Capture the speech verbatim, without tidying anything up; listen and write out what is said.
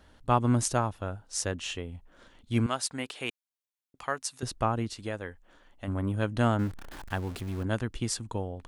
"Baba Mustapha," said she, "you must make haste to put the parts of this body together, and when you have done, I will give you another piece of gold."